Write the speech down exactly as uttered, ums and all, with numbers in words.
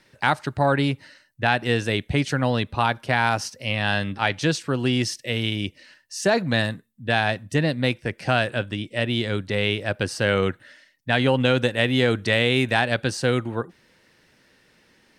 After Party. That is a patron-only podcast, and I just released a segment that didn't make the cut of the Eddie O'Day episode. Now, you'll know that Eddie O'Day, that episode... Were-